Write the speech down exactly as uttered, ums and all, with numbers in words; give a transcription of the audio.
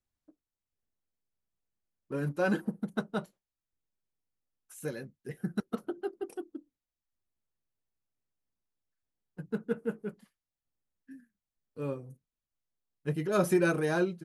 La ventana. Excelente. Oh. Es que claro, si era real,